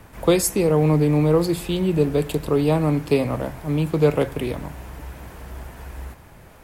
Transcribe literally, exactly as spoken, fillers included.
Questi era uno dei numerosi figli del vecchio troiano Antenore, amico del re Priamo.